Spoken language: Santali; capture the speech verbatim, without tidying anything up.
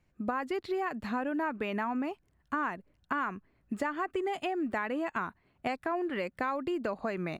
ᱵᱟᱡᱮᱴ ᱨᱮᱭᱟᱜ ᱫᱷᱟᱨᱚᱱᱟ ᱵᱮᱱᱟᱣ ᱢᱮ ᱟᱨ ᱟᱢ ᱡᱟᱦᱟᱸ ᱛᱤᱱᱟᱹᱜ ᱮᱢ ᱫᱟᱲᱮᱭᱟᱜᱼᱟ ᱮᱠᱟᱣᱩᱱᱴ ᱨᱮ ᱠᱟᱹᱣᱰᱤ ᱫᱚᱦᱚᱭ ᱢᱮ ᱾